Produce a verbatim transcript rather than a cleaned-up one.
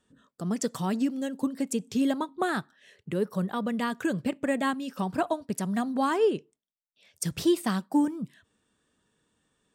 ก็มักจะขอยืมเงินคุณขจิตทีละมากๆโดยขนเอาบรรดาเครื่องเพชรประดามีของพระองค์ไปจำนำไว้เจ้าพี่สากุล